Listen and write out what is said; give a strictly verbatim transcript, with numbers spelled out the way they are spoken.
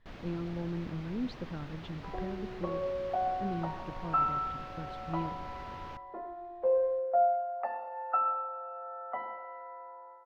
The young woman arranged the cottage and prepared the food, and the youth departed after the first meal.